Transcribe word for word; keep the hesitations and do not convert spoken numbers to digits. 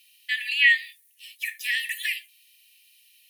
ยังหยุดยาวด้วย